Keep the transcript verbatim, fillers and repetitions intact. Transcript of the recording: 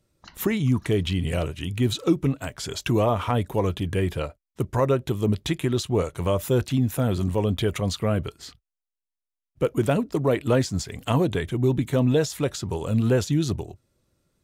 Free U K Genealogy gives open access to our high-quality data, the product of the meticulous work of our thirteen thousand volunteer transcribers. But without the right licensing, our data will become less flexible and less usable.